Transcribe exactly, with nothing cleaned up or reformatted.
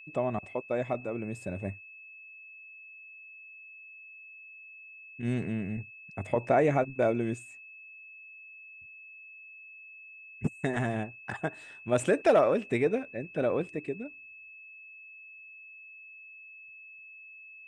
طبعا هتحط اي حد قبل ميسي، انا فاهم. امم هتحط اي حد قبل ميسي. بس انت لو قلت كده، انت لو قلت كده.